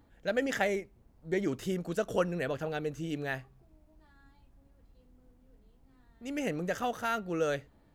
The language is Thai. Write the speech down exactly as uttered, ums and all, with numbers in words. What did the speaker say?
แล้วไม่มีใครไปอยู่ทีมกูสักคนหนึ่งไหนบอกทำงานเป็นทีมไงนี่ไม่เห็นมึงจะเข้าข้างกูเลย